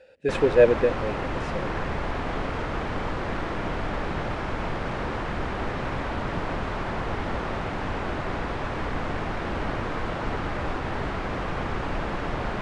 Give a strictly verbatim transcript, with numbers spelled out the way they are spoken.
This was evidently the sun.